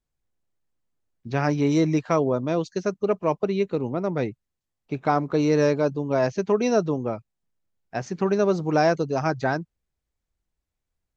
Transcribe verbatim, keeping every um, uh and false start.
जहाँ ये ये लिखा हुआ है मैं उसके साथ पूरा प्रॉपर ये करूंगा ना भाई, कि काम का ये रहेगा दूंगा, ऐसे थोड़ी ना दूंगा। ऐसे थोड़ी ना बस बुलाया तो दे- हाँ जान।